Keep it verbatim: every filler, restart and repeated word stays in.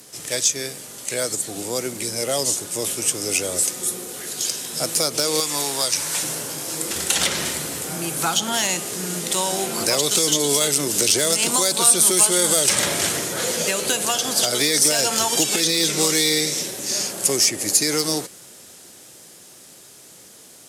Така че трябва да поговорим генерално какво случва в държавата. А това дело е много важно. Ми важно е то... Делото е много важно. В държавата, е което важно, се случва важно. е важно. Делото е важно, защото... А вие гледате, купени избори, фалшифицирано